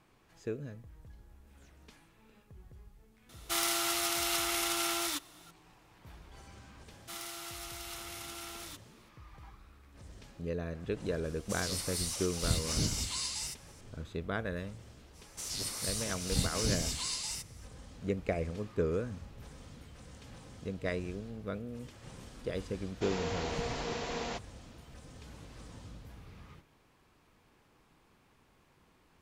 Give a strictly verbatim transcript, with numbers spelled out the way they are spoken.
Sướng hả? Vậy là trước giờ là được ba con xe kim cương vào vào xịt bát rồi đấy. Đấy mấy ông đem bảo là dân cày không có cửa, dân cày cũng vẫn chạy xe kim cương rồi.